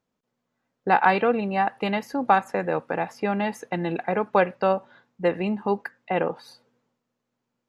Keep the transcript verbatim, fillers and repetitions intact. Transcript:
La aerolínea tiene su base de operaciones en el Aeropuerto de Windhoek-Eros.